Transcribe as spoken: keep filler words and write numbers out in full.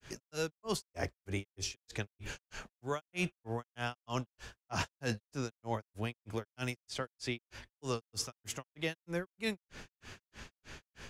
the most activity is just going to be right around uh, to the north of Winkler County. Start to see all those thunderstorms again. They're beginning